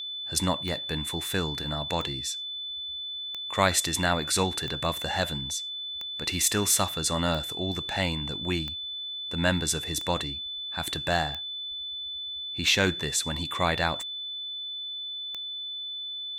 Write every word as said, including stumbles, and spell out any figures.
has not yet been fulfilled in our bodies. Christ is now exalted above the heavens, but he still suffers on earth all the pain that we, the members of his body, have to bear. He showed this when he cried out,